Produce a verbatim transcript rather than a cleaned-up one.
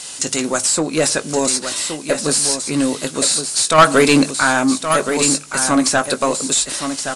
to deal with. So yes, it was. It was. You know, it was stark reading. Um, stark reading. It's unacceptable. It was.